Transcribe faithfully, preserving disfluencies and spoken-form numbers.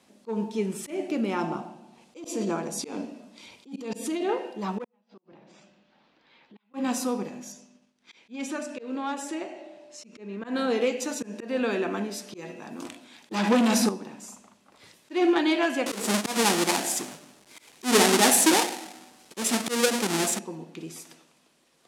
con quien sé que me ama. Esa es la oración. Y tercero, las buenas obras. Las buenas obras. Y esas que uno hace sin que mi mano derecha se entere lo de la mano izquierda, ¿no? Las buenas obras. Tres maneras de acrecentar la gracia. Y la gracia es aquello que me hace como Cristo.